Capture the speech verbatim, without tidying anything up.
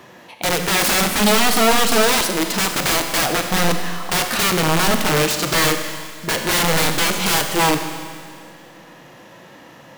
And it goes on for years and years and years, and we talk about that with one of our common mentors today that Ron and I both had through